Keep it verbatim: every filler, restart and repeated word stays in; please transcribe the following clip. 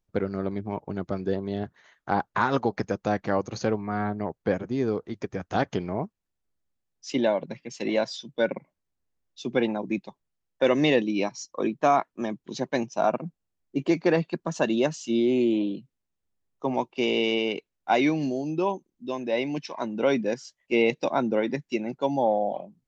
pero no es lo mismo una pandemia a algo que te ataque a otro ser humano perdido y que te ataque, ¿no? Sí, la verdad es que sería súper, súper inaudito. Pero mire, Elías, ahorita me puse a pensar, ¿y qué crees que pasaría si como que hay un mundo donde hay muchos androides, que estos androides tienen como